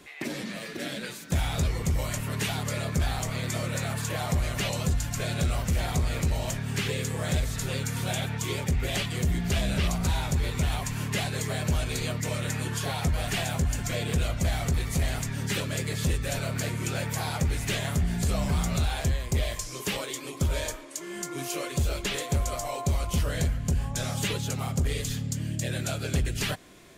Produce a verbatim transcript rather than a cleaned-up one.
Shorty suck dick, up the whole gun trip. Then I'm switching my bitch in another nigga trap.